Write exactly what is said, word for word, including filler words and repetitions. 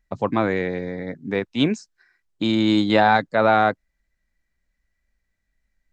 plataforma de, de Teams y ya cada